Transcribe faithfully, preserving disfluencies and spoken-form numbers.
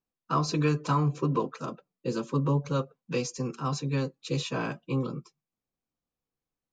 Alsager Town Football Club is a football club based in Alsager, Cheshire, England.